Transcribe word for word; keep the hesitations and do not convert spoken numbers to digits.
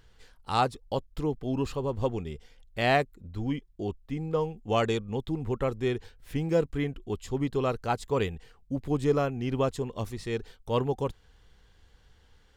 আজ অত্র পৌরসভা ভবনে এক, দুই ও তিন নং ওয়ার্ডের নতুন ভোটারদের ফিঙ্গারপ্রিন্ট ও ছবি তোলার কাজ করেন উপজেলা নির্বাচন অফিসের কর্মকর্তারা।